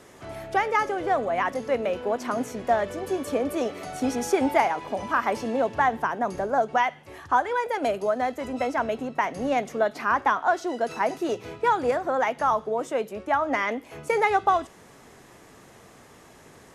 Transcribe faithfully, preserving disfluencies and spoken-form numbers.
专家就认为啊，这对美国长期的经济前景，其实现在啊恐怕还是没有办法那么的乐观。好，另外在美国呢，最近登上媒体版面，除了查党二十五个团体要联合来告国税局刁难，现在又爆出。